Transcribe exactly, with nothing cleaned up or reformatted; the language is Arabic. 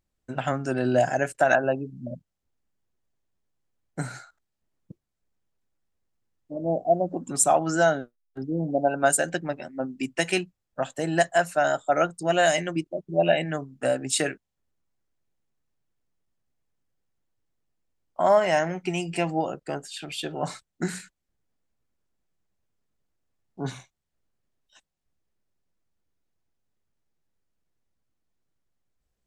الحمد لله، عرفت على الأقل أجيب. أنا أنا كنت مصعب زي اليوم. أنا لما سألتك ما ما بيتاكل، رحت قايل لأ، فخرجت ولا إنه بيتاكل ولا إنه ب- بيتشرب. أه يعني ممكن يجي كده في بقك كده ما تشربش بقى.